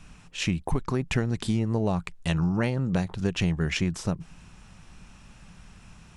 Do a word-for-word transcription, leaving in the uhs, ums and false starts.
She quickly turned the key in the lock and ran back to the chamber she had slept.